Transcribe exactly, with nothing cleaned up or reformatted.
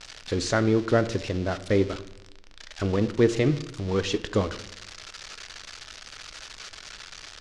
So Samuel granted him that favour, and went with him and worshipped God.